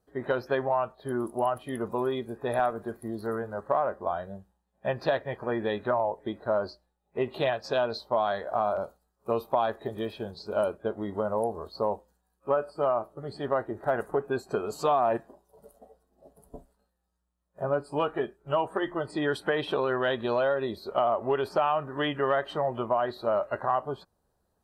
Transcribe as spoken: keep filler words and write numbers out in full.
because they want to want you to believe that they have a diffuser in their product line, and, and technically they don't, because it can't satisfy uh, those five conditions uh, that we went over. So let's uh, let me see if I can kind of put this to the side, and let's look at no frequency or spatial irregularities. Uh, would a sound redirectional device uh, accomplish?